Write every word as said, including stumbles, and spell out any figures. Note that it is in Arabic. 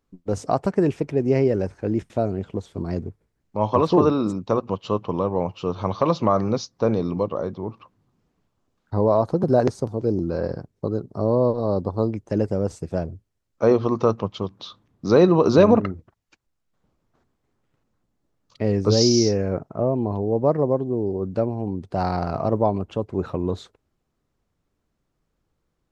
بس اعتقد الفكرة دي هي اللي هتخليه فعلا يخلص في ميعاده. ما هو خلاص المفروض. فاضل ثلاث ماتشات ولا اربع ماتشات، هنخلص مع الناس التانية اللي بره عادي برضه. هو اعتقد لا، لسه فاضل. فاضل اه ده فاضل ثلاثة بس فعلا. ايوه فاضل ثلاث ماتشات زي الب... زي بره. مم. آه، زي. بس اه ما هو بره برضو قدامهم بتاع اربع ماتشات ويخلصوا.